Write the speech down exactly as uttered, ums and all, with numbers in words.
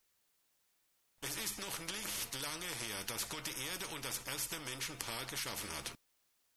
Es ist noch nicht lange her, dass Gott die Erde und das erste Menschenpaar geschaffen hat.